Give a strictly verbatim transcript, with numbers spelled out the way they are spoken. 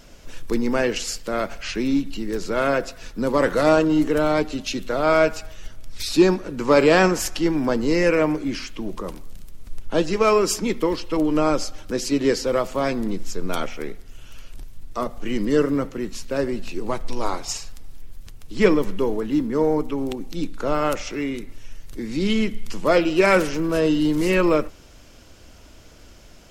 Понимаешь, ста шить и вязать, на варгане играть и читать, всем дворянским манерам и штукам. Одевалась не то, что у нас на селе сарафанницы наши, а примерно представить в атлас. Ела вдоволь и меду, и каши, вид вальяжно имела.